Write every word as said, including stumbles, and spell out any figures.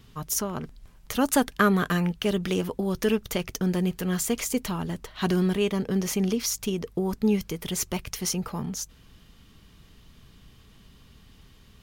matsal. Trots att Anna Ancher blev återupptäckt under nittonhundrasextiotalet hade hon redan under sin livstid åtnjutit respekt för sin konst.